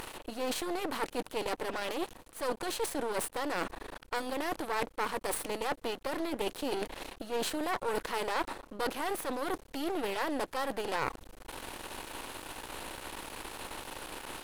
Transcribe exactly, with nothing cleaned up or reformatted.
येशूने भाकीत केल्याप्रमाणे चौकशी सुरू असताना अंगणात वाट पाहत असलेल्या पीटरने देखील येशूला ओळखायला बघ्यांसमोर तीन वेळा नकार दिला.